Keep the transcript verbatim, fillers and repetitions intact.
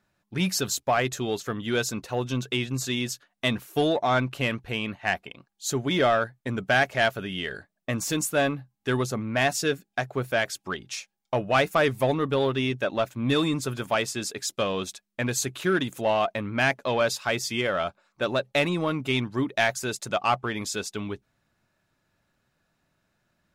leaks of spy tools from U S intelligence agencies, and full-on campaign hacking. So we are in the back half of the year, and since then, there was a massive Equifax breach, a Wi-Fi vulnerability that left millions of devices exposed, and a security flaw in Mac O S High Sierra that let anyone gain root access to the operating system with